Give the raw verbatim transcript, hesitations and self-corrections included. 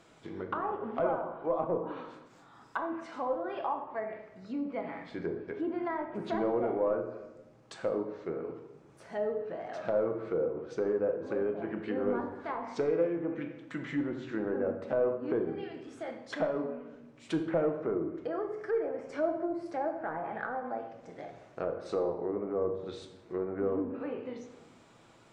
I, well, well, I totally offered you dinner. She did. He did not accept it. Do you know what it was? Tofu. Tofu. Tofu. Say that. Say that to your computer. Your say that to your computer screen right now. Tofu. You didn't even. You said tofu. Tofu. It was good. It was tofu stir fry, and I liked it. All right. So we're gonna go. Just we're gonna go. Wait. There's.